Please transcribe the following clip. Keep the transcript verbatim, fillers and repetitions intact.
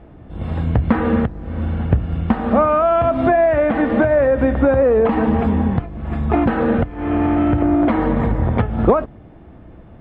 Oh, baby, baby, baby. What?